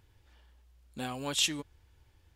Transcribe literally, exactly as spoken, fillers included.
Now, once you